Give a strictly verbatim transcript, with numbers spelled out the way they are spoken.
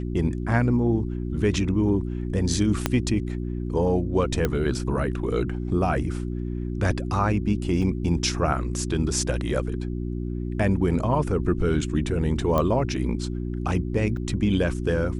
in animal, vegetable, and zoophytic, or whatever is the right word, life, that I became entranced in the study of it. And when Arthur proposed returning to our lodgings, I begged to be left there